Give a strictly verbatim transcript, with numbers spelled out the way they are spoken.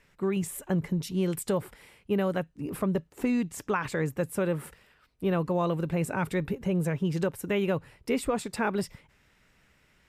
grease and congealed stuff, you know, that from the food splatters that sort of, you know, go all over the place after things are heated up. So there you go. Dishwasher tablet.